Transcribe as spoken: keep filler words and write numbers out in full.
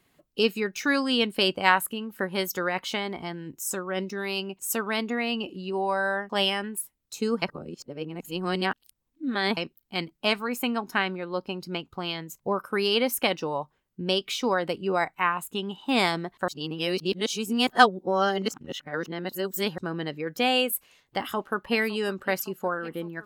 If you're truly in faith asking for his direction and surrendering, surrendering your plans to him, and every single time you're looking to make plans or create a schedule, make sure that you are asking him for a moment of your days that help prepare you and press you forward in your